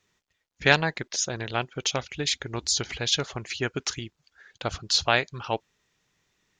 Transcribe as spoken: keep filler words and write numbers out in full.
Ferner gibt es eine landwirtschaftlich genutzte Fläche von vier Betrieben, davon zwei im Hauptbetrieb.